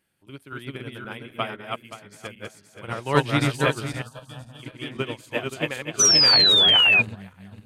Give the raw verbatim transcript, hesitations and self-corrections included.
Luther, even in the ninety-five Theses, said that when our Lord Jesus Christ, little steps,